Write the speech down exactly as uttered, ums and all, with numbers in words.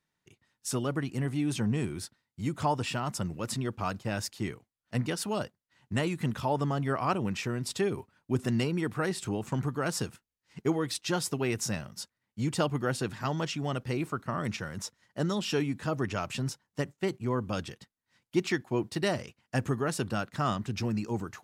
Celebrity interviews or news, you call the shots on what's in your podcast queue. And guess what? Now you can call them on your auto insurance too, with the Name Your Price tool from Progressive. It works just the way it sounds. You tell Progressive how much you want to pay for car insurance, and they'll show you coverage options that fit your budget. Get your quote today at progressive dot com to join the over